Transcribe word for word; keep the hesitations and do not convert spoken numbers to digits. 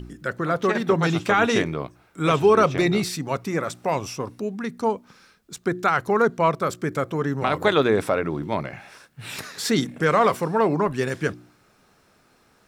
da quel lato certo, lì Domenicali lavora benissimo, attira sponsor, pubblico, spettacolo e porta spettatori nuovi. Ma quello deve fare lui, Mone. Sì, però la Formula uno viene più...